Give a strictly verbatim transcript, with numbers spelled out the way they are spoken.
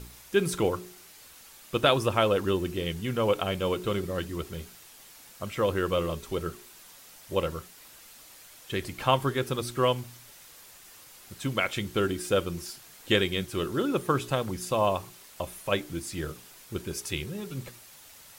Didn't score. But that was the highlight reel of the game. You know it, I know it. Don't even argue with me. I'm sure I'll hear about it on Twitter. Whatever. J T Compher gets in a scrum. The two matching thirty-sevens getting into it. Really the first time we saw a fight this year with this team. They had been